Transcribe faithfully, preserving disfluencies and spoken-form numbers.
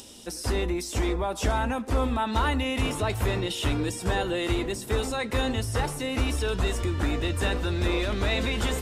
the city street while trying to put my mind at ease, like finishing this melody. This feels like a necessity, so this could be the death of me, or maybe just